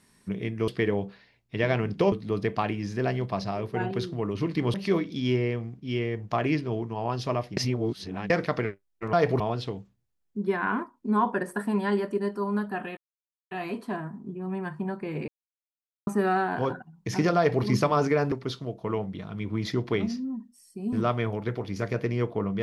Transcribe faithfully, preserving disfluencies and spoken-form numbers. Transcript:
en los, pero ella ganó en todos. Los de París del año pasado fueron pues como los últimos. Y en, y en París no, no avanzó a la final. Sí, cerca, pero no avanzó. Ya, no, pero está genial, ya tiene toda una carrera hecha. Yo me imagino que se va No, es que ella es la a... deportista más grande, pues como Colombia, a mi juicio, pues. Ah, Es sí. la mejor deportista que ha tenido Colombia